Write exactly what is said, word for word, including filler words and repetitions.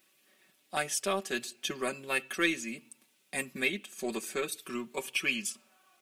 I started to run like crazy and made for the first group of trees.